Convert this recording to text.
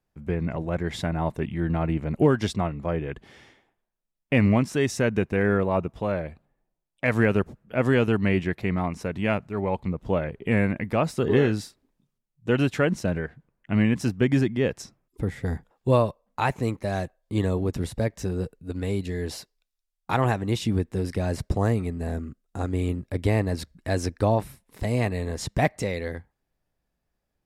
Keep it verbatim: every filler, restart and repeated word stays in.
been a letter sent out that you're not even, or just not invited. And once they said that they're allowed to play, every other every other major came out and said, yeah, they're welcome to play. And Augusta right. is, they're the trend center. I mean, it's as big as it gets. For sure. Well, I think that, you know, with respect to the, the majors, I don't have an issue with those guys playing in them. I mean, again, as as a golf fan and a spectator,